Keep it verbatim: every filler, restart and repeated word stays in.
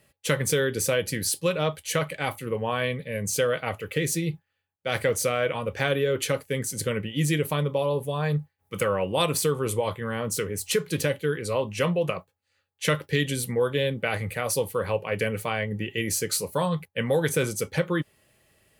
Chuck and Sarah decide to split up, Chuck after the wine and Sarah after Casey. Back outside on the patio, Chuck thinks it's going to be easy to find the bottle of wine, but there are a lot of servers walking around, so his chip detector is all jumbled up. Chuck pages Morgan back in Castle for help identifying the eighty-six Lafranc, and Morgan says it's a peppery